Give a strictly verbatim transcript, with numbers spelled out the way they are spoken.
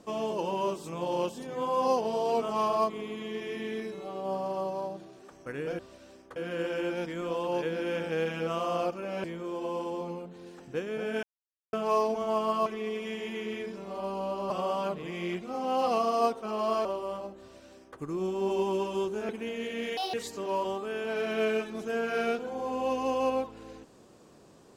Dios nos dio la vida, precio de la redención de la humanidad y la cara, cruz de Cristo vencedor.